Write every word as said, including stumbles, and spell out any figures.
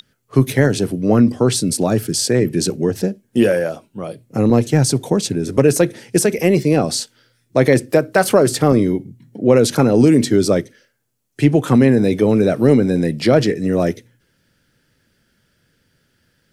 who cares if one person's life is saved? Is it worth it? Yeah, yeah, right. And I'm like, yes, of course it is. But it's like it's like anything else. Like I that that's what I was telling you. What I was kind of alluding to is like people come in and they go into that room and then they judge it, and you're like,